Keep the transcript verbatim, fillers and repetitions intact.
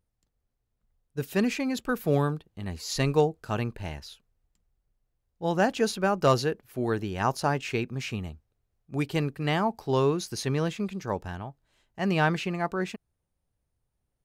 The finishing is performed in a single cutting pass. Well, that just about does it for the outside shape machining. We can now close the simulation control panel and the iMachining operation.